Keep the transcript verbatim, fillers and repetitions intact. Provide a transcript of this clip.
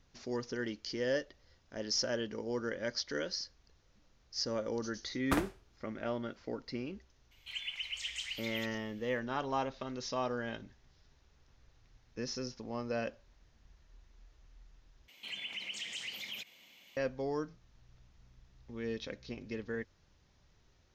four thirty kit, I decided to order extras. So I ordered two from Element fourteen, and they are not a lot of fun to solder in. This is the one that board, which I can't get a very